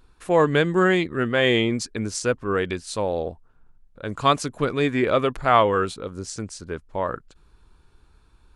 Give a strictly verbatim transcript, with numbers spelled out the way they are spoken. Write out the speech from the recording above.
For memory remains in the separated soul, and consequently the other powers of the sensitive part.